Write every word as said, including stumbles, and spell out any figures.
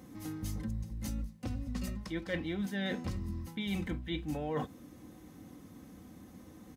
You can use a pin to prick more.